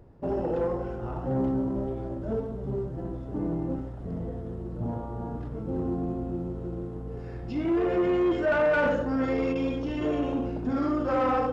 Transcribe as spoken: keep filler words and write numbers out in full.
Jesus preaching to the